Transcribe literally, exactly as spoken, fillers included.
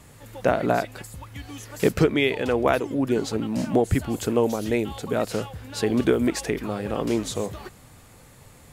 that like it put me in a wider audience and more people to know my name, to be able to say, let me do a mixtape now, you know what I mean? So